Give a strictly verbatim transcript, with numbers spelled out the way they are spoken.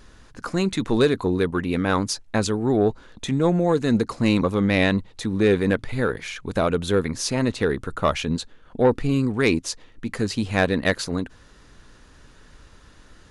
The claim to political liberty amounts, as a rule, to no more than the claim of a man to live in a parish without observing sanitary precautions or paying rates because he had an excellent